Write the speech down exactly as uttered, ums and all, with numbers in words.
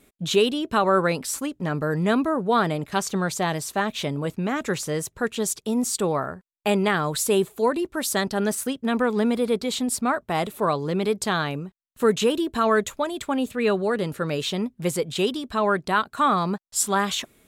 J D Power ranks Sleep Number number one in customer satisfaction with mattresses purchased in-store. And now, save forty percent on the Sleep Number Limited Edition Smart Bed for a limited time. For J D Power twenty twenty-three award information, visit j d power dot com slash